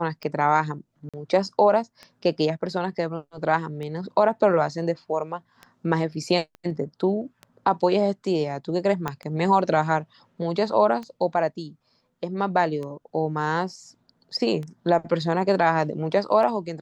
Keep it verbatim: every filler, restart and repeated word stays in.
personas que trabajan muchas horas que aquellas personas que no trabajan menos horas, pero lo hacen de forma más eficiente. ¿Tú apoyas esta idea? ¿Tú qué crees más? ¿Que es mejor trabajar muchas horas o para ti es más válido o más, sí, la persona que trabaja de muchas horas o quien